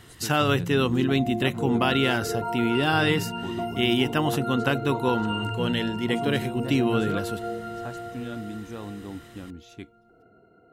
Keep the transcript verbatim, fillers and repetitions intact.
Este dos mil veintitrés con varias actividades eh, y estamos en contacto con, con el director ejecutivo de la asociación.